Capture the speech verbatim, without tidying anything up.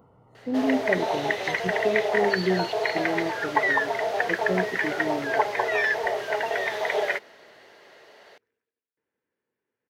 Single polygon is historically linked to normal polygons, but tend to be longer.